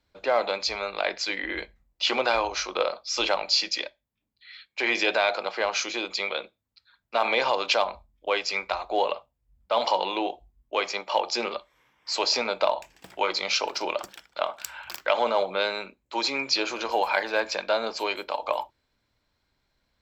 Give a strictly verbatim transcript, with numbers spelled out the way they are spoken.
第二段经文来自于提摩太后书的四章七节，这是一节大家可能非常熟悉的经文。那美好的仗我已经打过了，当跑的路我已经跑尽了，所信的道我已经守住了啊。然后呢，我们读经结束之后，还是再简单的做一个祷告。